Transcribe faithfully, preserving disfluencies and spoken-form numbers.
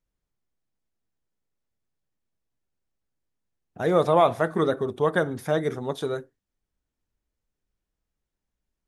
ايوه طبعا فاكره، ده كورتوا كان فاجر في الماتش ده.